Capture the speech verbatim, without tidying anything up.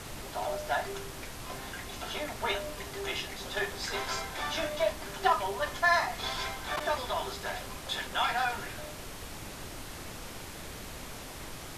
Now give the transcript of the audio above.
Dollars Day. If you win Divisions two to six, you get double the cash. Double Dollars Day. Tonight only.